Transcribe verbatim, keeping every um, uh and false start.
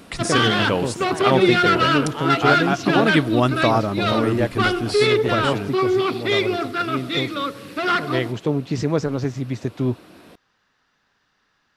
considering those things. I don't think they're there. I, I, I want to give one thought on Lower because this question. Me gustó muchísimo esa, no sé si viste tú